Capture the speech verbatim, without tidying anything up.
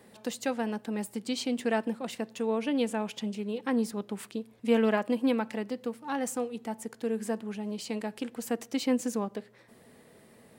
Wartościowe natomiast dziesięciu radnych oświadczyło, że nie zaoszczędzili ani złotówki. Wielu radnych nie ma kredytów, ale są i tacy, których zadłużenie sięga kilkuset tysięcy złotych.